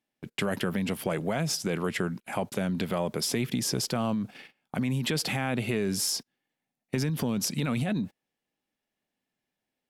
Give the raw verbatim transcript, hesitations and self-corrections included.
director of Angel Flight West, that Richard helped them develop a safety system. I mean, he just had his his influence. You know, he hadn't